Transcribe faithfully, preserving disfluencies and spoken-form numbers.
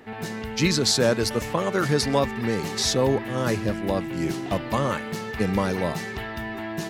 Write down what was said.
Jesus said, "As the Father has loved me, so I have loved you. Abide in my love."